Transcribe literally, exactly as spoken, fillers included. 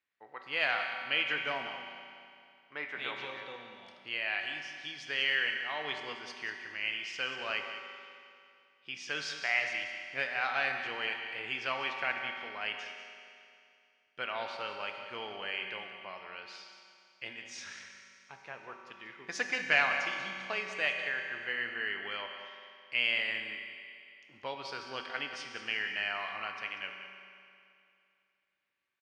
Or what's yeah, Major Domo. Major, Major Domo. Domo. Yeah, he's he's there, and I always love this character, man. He's so like, he's so spazzy. I, I enjoy it, and he's always trying to be polite, but also like, go away, don't bother us. And it's, I've got work to do. It's a good balance. He he plays that character very very well, and Bulba says, "Look, I need to see the mayor now. I'm not taking over."